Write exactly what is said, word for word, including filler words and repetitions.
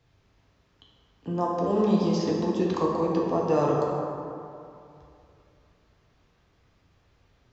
напомни если будет какой то подарок